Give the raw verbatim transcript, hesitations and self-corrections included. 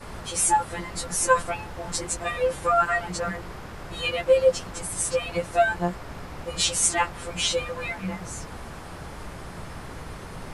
She suffered until suffering brought its very final end, the inability to sustain it further. Then she snapped from sheer weariness.